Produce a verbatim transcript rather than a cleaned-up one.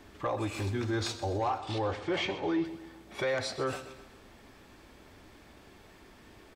Probably can do this a lot more efficiently, faster.